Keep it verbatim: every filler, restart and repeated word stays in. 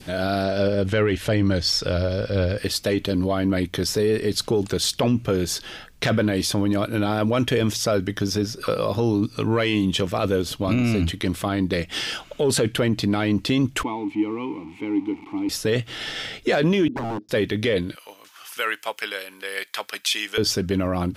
uh, a very famous uh, uh, estate and winemakers. It's called the Stompers Cabernet Sauvignon, and I want to emphasize because there's a whole range of others ones mm. that you can find there. Also twenty nineteen, twelve euro, a very good price there. Yeah, New York State, again, very popular in the top achievers. They've been around